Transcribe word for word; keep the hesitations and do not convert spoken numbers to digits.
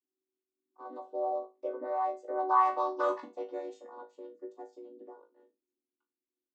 On the whole, it provides a reliable, low-configuration option for testing and development.